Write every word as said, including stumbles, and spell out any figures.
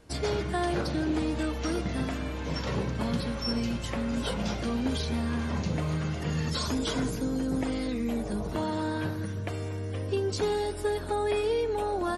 期待着你的回答，抱着回忆春去冬夏，我的心是簇拥烈日的花，迎接最后一抹晚